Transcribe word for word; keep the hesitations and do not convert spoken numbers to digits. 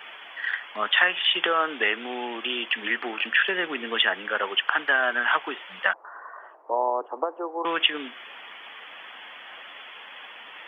어, 차익 실현 매물이 좀 일부 좀 출회되고 있는 것이 아닌가라고 좀 판단을 하고 있습니다. 어, 전반적으로 지금